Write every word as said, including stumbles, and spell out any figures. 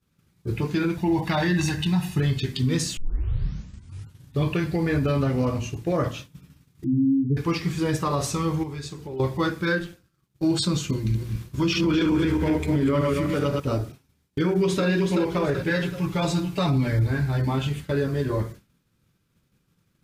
Eu estou querendo colocar eles aqui na frente, aqui nesse. Então estou encomendando agora um suporte. E depois que eu fizer a instalação eu vou ver se eu coloco o iPad ou o Samsung. Vou escolher, vou ver qual que é o melhor, eu fico adaptado. Eu gostaria de colocar o iPad por causa do tamanho, né? A imagem ficaria melhor.